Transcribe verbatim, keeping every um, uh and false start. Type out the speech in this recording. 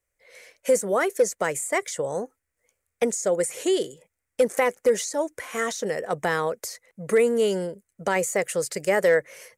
His wife is bisexual, and so is he. In fact, they're so passionate about bringing bisexuals together